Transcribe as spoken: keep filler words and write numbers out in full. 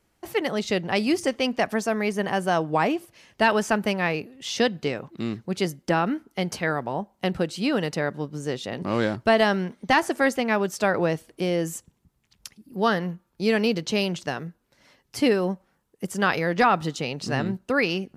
Definitely shouldn't. I used to think that for some reason as a wife, that was something I should do, mm. which is dumb and terrible and puts you in a terrible position. Oh, yeah. But um, that's the first thing I would start with is, one, you don't need to change them. Two, it's not your job to change them. Mm-hmm. Three,